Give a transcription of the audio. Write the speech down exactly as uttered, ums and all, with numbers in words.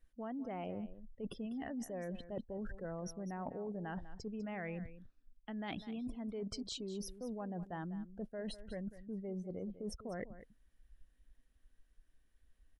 One day, the king observed that both girls were now old enough to be married, and that he intended to choose for one of them the first prince who visited his court.